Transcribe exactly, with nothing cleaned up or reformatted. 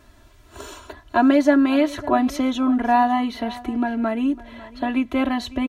A més a més, quan s'és honrada i s'estima el marit, se li té respecte